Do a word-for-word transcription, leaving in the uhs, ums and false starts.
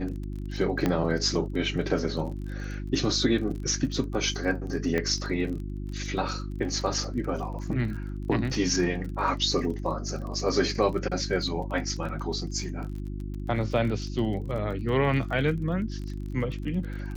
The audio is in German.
für Okinawa jetzt logisch mit der Saison. Ich muss zugeben, es gibt so ein paar Strände, die extrem flach ins Wasser überlaufen. Mhm. Und mhm. die sehen absolut Wahnsinn aus. Also ich glaube, das wäre so eins meiner großen Ziele. Kann es sein, dass du äh, Joron Island meinst, zum Beispiel?